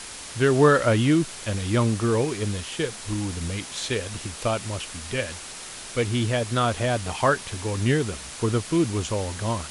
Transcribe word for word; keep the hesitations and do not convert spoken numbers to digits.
There were a youth and a young girl in the ship who the mate said he thought must be dead, but he had not had the heart to go near them, for the food was all gone.